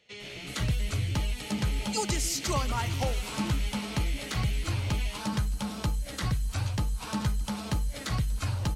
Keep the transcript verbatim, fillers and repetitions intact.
You destroy my hope.